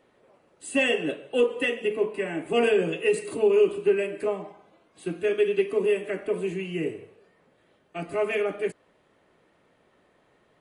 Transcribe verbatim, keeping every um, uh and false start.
Scène, hôtel des coquins, voleurs, escrocs et autres délinquants se permet de décorer un quatorze juillet à travers la personne.